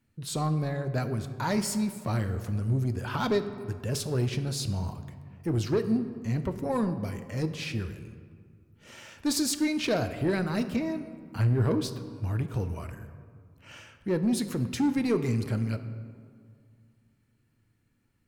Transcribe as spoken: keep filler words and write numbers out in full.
song there, that was I See Fire from the movie The Hobbit, The Desolation of Smaug. It was written and performed by Ed Sheeran. This is Screenshot here on I CAN. I'm your host, Marty Coldwater. We have music from two video games coming up.